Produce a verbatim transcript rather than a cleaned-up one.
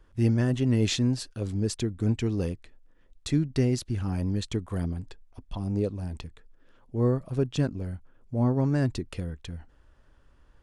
The Imaginations of Mister Gunter Lake, two days behind Mister Grammont upon the Atlantic, were of a gentler, more romantic character.